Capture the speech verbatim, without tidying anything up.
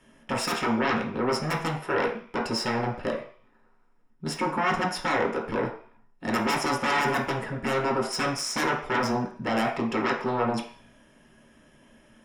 After such a warning, there was nothing for it but to sign and pay. Mister Grant had swallowed the pill, and it was as though it had been compounded of some subtle poison that acted directly on his